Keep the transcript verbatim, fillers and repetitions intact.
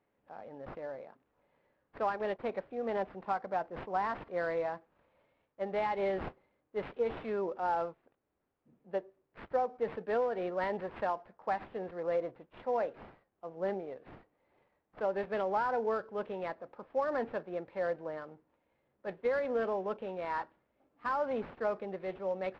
uh, in this area. So I'm going to take a few minutes and talk about this last area, and that is this issue of the stroke disability lends itself to questions related to choice of limb use. So there's been a lot of work looking at the performance of the impaired limb, but very little looking at how the stroke individual makes